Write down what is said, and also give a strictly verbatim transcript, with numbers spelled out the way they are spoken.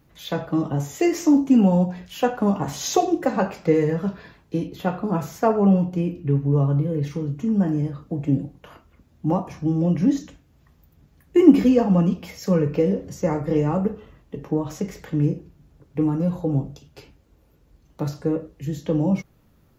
Chacun a ses sentiments, chacun a son caractère et chacun a sa volonté de vouloir dire les choses d'une manière ou d'une autre. Moi, je vous montre juste une grille harmonique sur laquelle c'est agréable de pouvoir s'exprimer de manière romantique. Parce que justement,